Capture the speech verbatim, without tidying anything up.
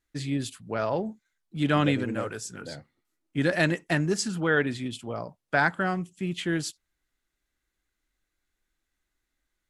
is used well, you don't, don't even, even notice it. No. You don't, and and this is where it is used well. Background features